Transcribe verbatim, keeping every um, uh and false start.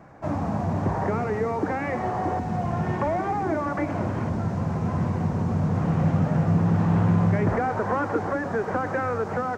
Scott, are you okay? Oh, Army. Okay, Scott, the front suspension is tucked out of the truck.